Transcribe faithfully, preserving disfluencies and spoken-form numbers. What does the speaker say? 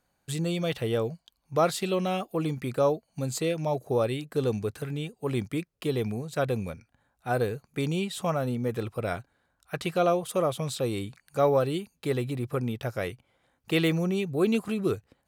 जिनै मायथाइयाव बार्सिल'ना अलिम्पिकआव मोनसे मावख'आरि गोलोम बोथोरनि अलिम्पिक गेलेमु जादोंमोन आरो बेनि सनानि मेडेलफोरा आथिखालाव सरासनस्रायै गावारि गेलेगिरिफोरनि थाखाय गेलेमुनि बयनिख्रुइबो